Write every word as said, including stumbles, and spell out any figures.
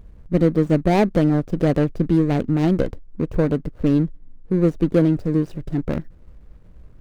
"But it is a bad thing altogether to be light-minded," retorted the Queen, who was beginning to lose her temper.